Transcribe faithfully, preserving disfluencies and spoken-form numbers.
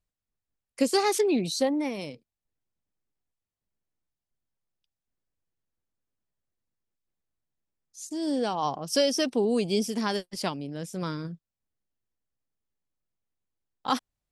可是她是女生呢、欸。是哦，所以所以普乌已经是他的小名了，是吗？啊，